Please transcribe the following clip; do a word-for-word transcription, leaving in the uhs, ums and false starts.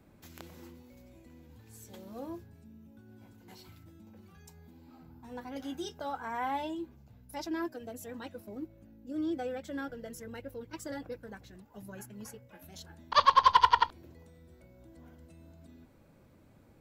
So, ito na siya. Ang nakalagay dito ay professional condenser microphone, unidirectional condenser microphone, excellent reproduction of voice and music professional.